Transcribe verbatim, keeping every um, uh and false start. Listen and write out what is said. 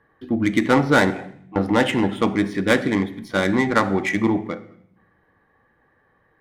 Республики Танзания, назначенных сопредседателями специальной рабочей группы.